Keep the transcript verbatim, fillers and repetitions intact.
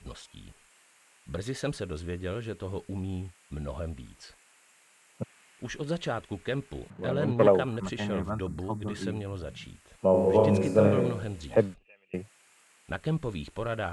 schopností. Brzy jsem se dozvěděl, že toho umí mnohem víc. Už od začátku kempu Ellen nikam nepřišel v dobu, kdy se mělo začít. Vždycky to bylo mnohem dřív. Na kempových poradách